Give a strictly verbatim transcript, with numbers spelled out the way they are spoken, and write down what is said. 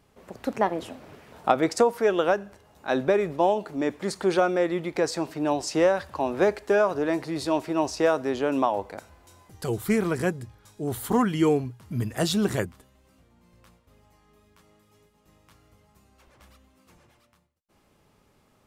pour toute la région. Avec Tawfir El Ghad, Al-Barid Bank met plus que jamais l'éducation financière comme vecteur de l'inclusion financière des jeunes Marocains. توفير الغد وفروا اليوم من أجل الغد.